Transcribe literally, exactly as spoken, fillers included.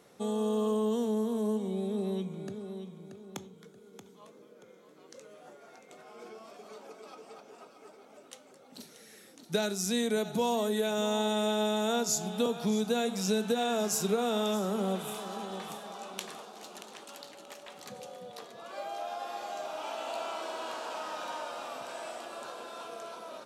در زیر پای اسب دو کودک ز دست رفت،